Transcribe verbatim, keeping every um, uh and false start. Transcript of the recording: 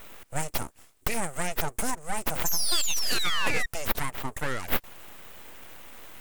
Rachel, dear Rachel, good Rachel, for the longest ever on this platform for us.